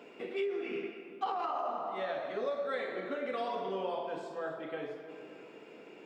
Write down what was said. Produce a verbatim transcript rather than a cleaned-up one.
Beauty! Oh! Yeah, you look great. We couldn't get all the blue off this Smurf because